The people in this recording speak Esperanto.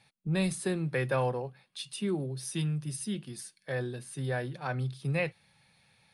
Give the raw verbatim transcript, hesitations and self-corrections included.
Ne sen bedaŭro ĉi tiu sin disigis el siaj amikineco.